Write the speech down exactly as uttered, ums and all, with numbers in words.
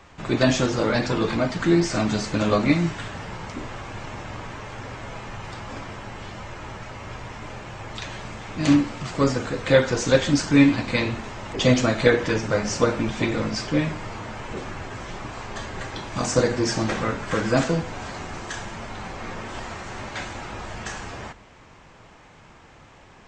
Credentials are entered automatically, so I'm just going to log in. And of course the character selection screen, I can change my characters by swiping the finger on the screen. I'll select this one for, for example.